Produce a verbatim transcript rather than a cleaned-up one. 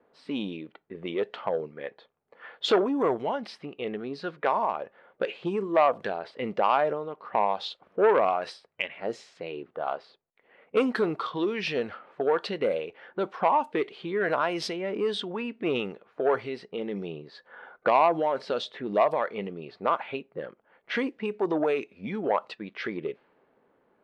received the atonement. So we were once the enemies of God, but he loved us and died on the cross for us and has saved us. In conclusion for today, the prophet here in Isaiah is weeping for his enemies. God wants us to love our enemies, not hate them. Treat people the way you want to be treated.